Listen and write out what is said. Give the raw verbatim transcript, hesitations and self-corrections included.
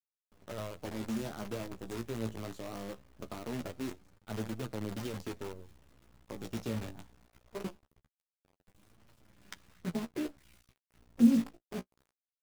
uh, komedinya ada gitu. Jadi itu nggak cuma soal bertarung tapi ada juga komedinya di situ. Kalau Jackie Chan ya.